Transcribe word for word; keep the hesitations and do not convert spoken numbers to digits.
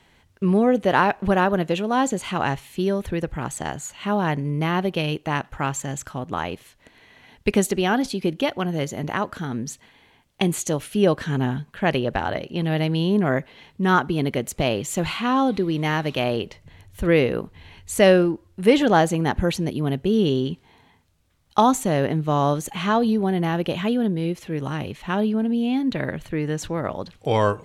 More that I, what I want to visualize is how I feel through the process, how I navigate that process called life. Because to be honest, you could get one of those end outcomes and still feel kind of cruddy about it. You know what I mean? Or not be in a good space. So how do we navigate through? So visualizing that person that you want to be also involves how you want to navigate, how you want to move through life, how you want to meander through this world. Or